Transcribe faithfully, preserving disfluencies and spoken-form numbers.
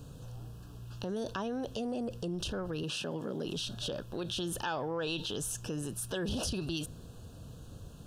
I'm in, I'm in an interracial relationship, which is outrageous because it's thirty-two B